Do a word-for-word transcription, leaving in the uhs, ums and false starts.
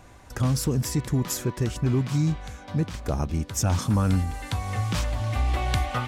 Karlsruher Instituts für Technologie mit Gabi Zachmann.